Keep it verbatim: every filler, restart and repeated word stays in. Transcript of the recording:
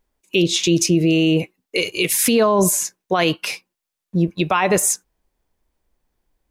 H G T V. It, it feels like you, you buy this